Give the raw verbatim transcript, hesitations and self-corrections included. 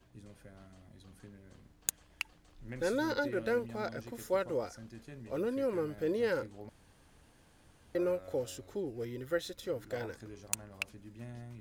Ils ont fait un, ils ont fait le même Nana si Andodan kwa Akufo-Addo ono ni omampani a non ko school wa University of Ghana.